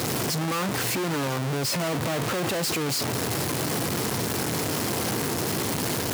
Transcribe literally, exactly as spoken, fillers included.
His mock funeral was held by protesters